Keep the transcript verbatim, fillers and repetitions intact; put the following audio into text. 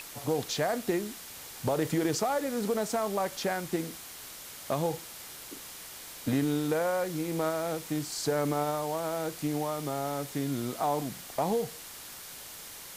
called chanting, but if you recite it, it's going to sound like chanting. Aho. Lillahi ma fi samawati wa ma fil ard. Aho.